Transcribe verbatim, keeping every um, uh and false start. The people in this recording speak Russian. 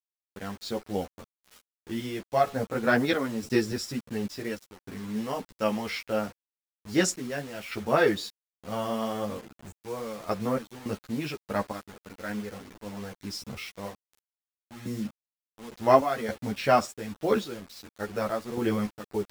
прям все плохо. И парное программирование здесь действительно интересно применено, потому что, если я не ошибаюсь, в одной из умных книжек про парное программирование было написано, что вот в авариях мы часто им пользуемся, когда разруливаем какую-то